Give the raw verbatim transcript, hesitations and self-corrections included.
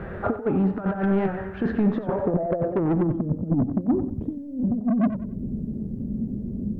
i zbadanie wszystkich drzew, które rosły w różnych miejscach.